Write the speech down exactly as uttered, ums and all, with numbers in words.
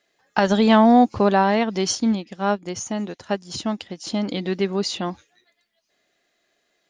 Adriano Collaert dessine et grave des scènes de tradition chrétienne et de dévotion.